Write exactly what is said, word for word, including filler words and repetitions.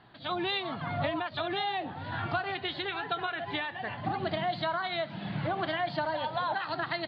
المسؤولين المسؤولين قرية الشريف انت مرت سيادتك. يوم العيش يا ريس، يوم العيش يا ريس، راحوا ضحية